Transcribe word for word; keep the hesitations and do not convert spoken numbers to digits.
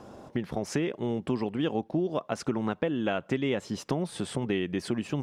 mille Français ont aujourd'hui recours à ce que l'on appelle la téléassistance. Ce sont des, des solutions de